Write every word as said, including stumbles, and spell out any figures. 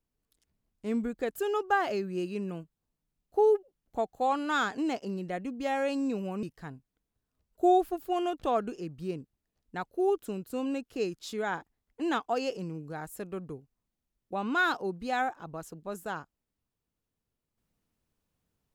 Mmirikatu no baa awiei no, kuw kɔkɔɔ no a na enyidado biara nni ho no dii kan. Kuw fufuw no tɔɔ do abien, na kuw tuntum no kaa akyiri a na ɔyɛ animguase dodow. Wɔmaa obiara abɔsebɔsɛ a